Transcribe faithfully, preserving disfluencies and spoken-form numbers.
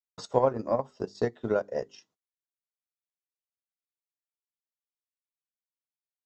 was falling off the circular edge.